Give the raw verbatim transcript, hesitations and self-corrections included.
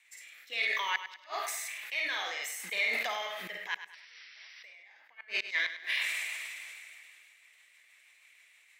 Can artichokes and olives then top the pasta with mozzarella, parmesan,